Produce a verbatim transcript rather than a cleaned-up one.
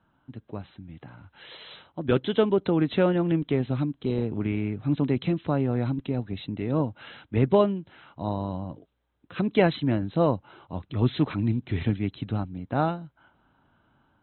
듣고 왔습니다. 어, 몇 주 전부터 우리 최원 형님께서 함께 우리 황성대 캠프파이어에 함께하고 계신데요. 매번 어, 함께 하시면서 어, 여수 강림교회를 위해 기도합니다.